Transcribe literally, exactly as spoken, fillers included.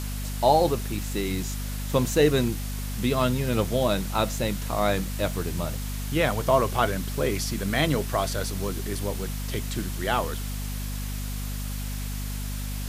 all the P Cs. So I'm saving beyond unit of one. I've saved time, effort, and money. Yeah, with Autopilot in place, see, the manual process is what would take two to three hours.